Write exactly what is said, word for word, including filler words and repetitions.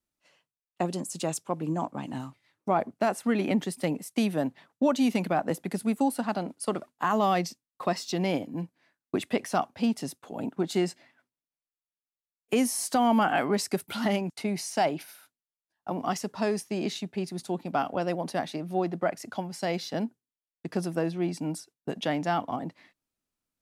Evidence suggests probably not right now. Right, that's really interesting. Stephen, what do you think about this? Because we've also had a sort of allied question in, which picks up Peter's point, which is, is Starmer at risk of playing too safe? And I suppose the issue Peter was talking about, where they want to actually avoid the Brexit conversation because of those reasons that Jane's outlined.